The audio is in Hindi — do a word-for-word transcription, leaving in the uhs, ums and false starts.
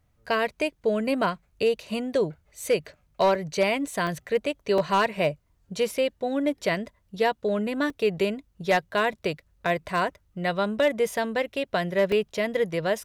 कार्तिक पूर्णिमा एक हिंदू, सिख और जैन सांस्कृतिक त्योहार है, जिसे पूर्ण चंद या पूर्णिमा के दिन या कार्तिक अर्थात नवंबर दिसंबर के पंद्रहवें चंद्र दिवस